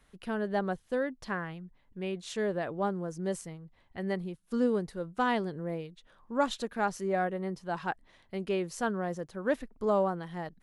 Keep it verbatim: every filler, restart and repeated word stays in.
He counted them a third time, made sure that one was missing, and then he flew into a violent rage, rushed across the yard and into the hut, and gave Sunrise a terrific blow on the head.